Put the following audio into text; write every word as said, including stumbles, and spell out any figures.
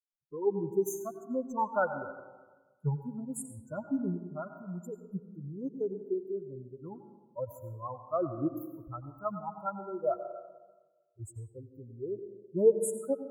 तो मुझे सच में चौंका दिया, क्योंकि मैंने सोचा ही नहीं था कि मुझे इतने तरीके के व्यंजनों और सेवाओं का लुत्फ उठाने का मौका मिलेगा। इस होटल के लिए यह एक सुखद